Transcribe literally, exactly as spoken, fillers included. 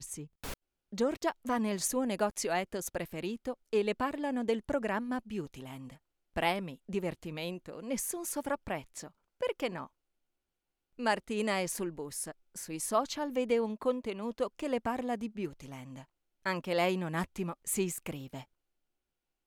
rilassarsi. Giorgia va nel suo negozio ethos preferito e le parlano del programma Beautyland. Premi, divertimento, nessun sovrapprezzo. Perché no? Martina è sul bus. Sui social vede un contenuto che le parla di Beautyland. Anche lei in un attimo si iscrive.